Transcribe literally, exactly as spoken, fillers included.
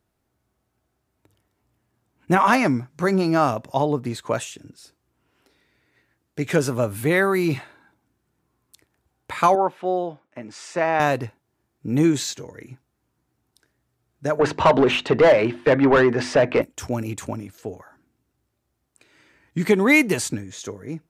Now, I am bringing up all of these questions because of a very powerful and sad news story that was published today, February the second, twenty twenty-four. You can read this news story